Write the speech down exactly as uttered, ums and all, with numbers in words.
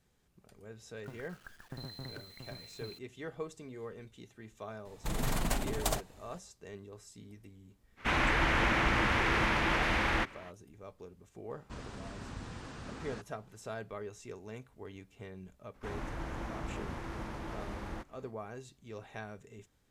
my website here. Okay, so if you're hosting your M P three files here with us, then you'll see the files that you've uploaded before. Otherwise, up here at the top of the sidebar, you'll see a link where you can upgrade to the option. Um, otherwise, you'll have a